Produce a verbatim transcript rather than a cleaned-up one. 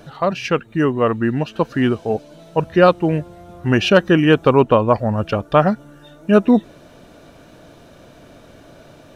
हर शर्की व गरबी मुस्तफीद हो। और क्या तू हमेशा के लिए तरोताज़ा होना चाहता है या तू